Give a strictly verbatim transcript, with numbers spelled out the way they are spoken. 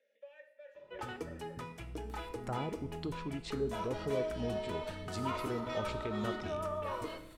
তার উত্তরসূরি ছিলেন দশরথ মৌর্য, যিনি ছিলেন অশোকের নাতি।